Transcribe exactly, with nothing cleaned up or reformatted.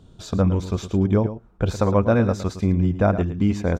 dal nostro studio per salvaguardare la sostenibilità del business